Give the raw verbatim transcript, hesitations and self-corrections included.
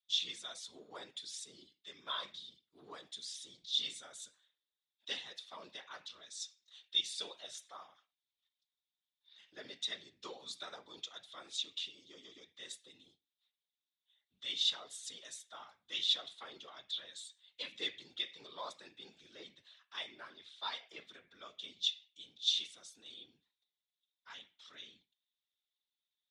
Jesus who went to see the Magi, who went to see Jesus, they had found the address. They saw a star. Let me tell you, those that are going to advance your key, your, your, your destiny, they shall see a star. They shall find your address. If they've been getting lost and being delayed, I nullify every blockage in Jesus' name. I pray.